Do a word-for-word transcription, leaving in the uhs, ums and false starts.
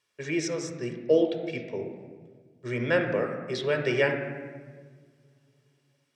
reasons the old people remember is when the young